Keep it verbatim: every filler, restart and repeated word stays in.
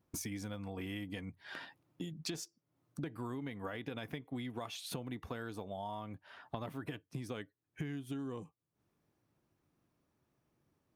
season in the league, and just the grooming, right? And I think we rushed so many players along. I'll never forget, he's like, hey, is there a